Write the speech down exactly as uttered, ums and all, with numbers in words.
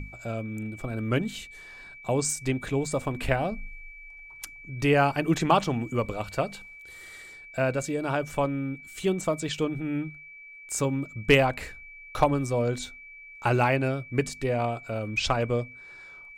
ähm, von einem Mönch aus dem Kloster von Kerl, der ein Ultimatum überbracht hat, äh, dass ihr innerhalb von vierundzwanzig Stunden zum Berg kommen sollt, alleine mit der ähm, Scheibe,